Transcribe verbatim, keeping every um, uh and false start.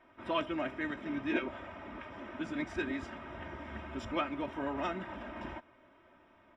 It's always been my favorite thing to do, visiting cities. Just go out and go for a run.